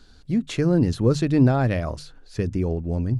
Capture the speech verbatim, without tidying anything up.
"You chillin' is wusser than night owls," said the old woman.